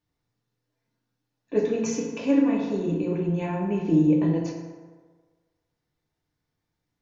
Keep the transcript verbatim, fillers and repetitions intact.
Rydw i'n sicr mai hi yw'r un iawn i fi yn y